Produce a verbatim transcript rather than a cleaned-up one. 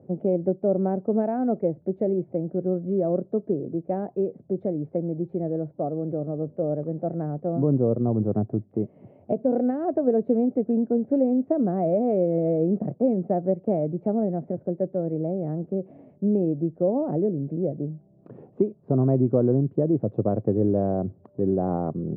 anche il dottor Marco Marano, che è specialista in chirurgia ortopedica e specialista in medicina dello sport. Buongiorno dottore, bentornato. Buongiorno, buongiorno a tutti. È tornato velocemente qui in consulenza, ma è in partenza perché, diciamo ai nostri ascoltatori, lei è anche medico alle Olimpiadi. Sì, sono medico alle Olimpiadi, faccio parte del, della